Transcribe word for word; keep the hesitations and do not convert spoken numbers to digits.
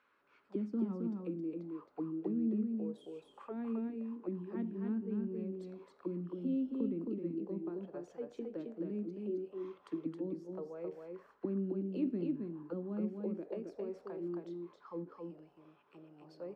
Just saw how it ended. When Dominic was crying, when he had nothing left, when he couldn't even go back to the side chick that led him to divorce the wife, when, when even the wife or the ex-wife cannot help him anymore. So